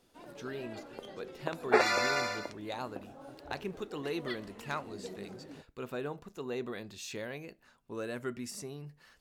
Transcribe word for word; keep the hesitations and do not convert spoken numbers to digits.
dreams, but temper your dreams with reality. I can put the labor into countless things, but if I don't put the labor into sharing it, will it ever be seen?